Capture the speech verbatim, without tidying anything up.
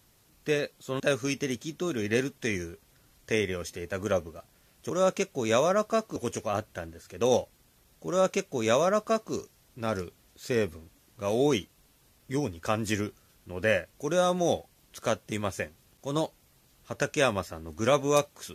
でその体を拭いてリキッドオイルを入れるっていう手入れをしていたグラブが、これは結構柔らかくちょこちょこあったんですけど、これは結構柔らかくなる成分が多いように感じるので、これはもう使っていません。この畠山さんのグラブワックス